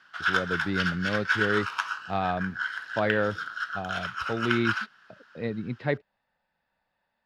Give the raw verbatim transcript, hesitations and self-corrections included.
whether it be in the military, um, fire, uh, police, any type